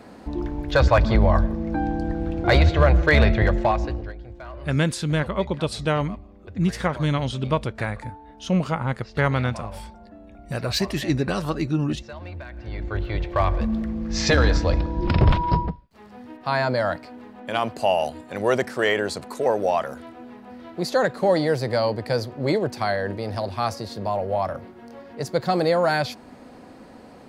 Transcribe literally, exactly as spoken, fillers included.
Just like you are. I used to run freely through your faucet and drinking fountain. En mensen merken ook op dat ze daarom niet graag meer naar onze debatten kijken. Sommigen haken permanent af. Ja, daar zit dus inderdaad wat ik doe. Dus... Sell me back to you for a huge profit. Seriously. Hi, I'm Eric. And I'm Paul, and we're the creators of Core Water. We started Core years ago because we were tired of being held hostage to bottled water. It's become an irrational...